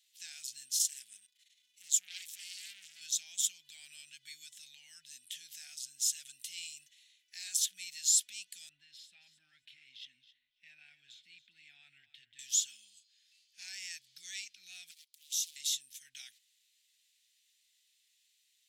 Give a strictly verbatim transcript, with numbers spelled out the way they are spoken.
two thousand seven. His wife Anne, who has also gone on to be with the Lord in two thousand seventeen, asked me to speak on this somber occasion, and I was deeply honored to do so. I had great love and appreciation for Doctor